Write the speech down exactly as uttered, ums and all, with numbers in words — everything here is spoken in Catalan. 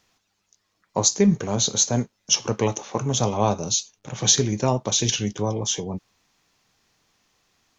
Els temples estan sobre plataformes elevades per facilitar el passeig ritual al seu entorn.